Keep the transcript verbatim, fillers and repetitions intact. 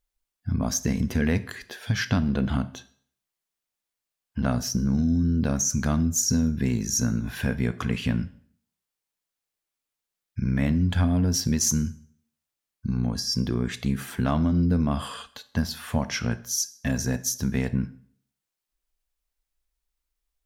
was der Intellekt verstanden hat. Lass nun das ganze Wesen verwirklichen. Mentales Wissen muss durch die flammende Macht des Fortschritts ersetzt werden.